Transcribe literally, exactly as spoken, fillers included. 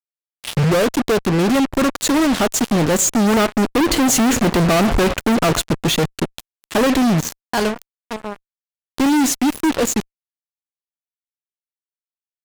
Die Leute Medienproduktion hat sich in den letzten Monaten intensiv mit dem Bahnprojekt in Augsburg beschäftigt. Hallo Denise. Hallo. Denise, wie fühlt es sich